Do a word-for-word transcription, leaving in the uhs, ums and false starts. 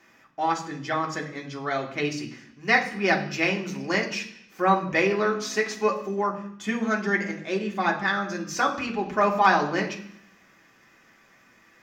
Austin Johnson and Jarrell Casey. Next, we have James Lynch from Baylor, six foot four, two hundred eighty-five pounds. And some people profile Lynch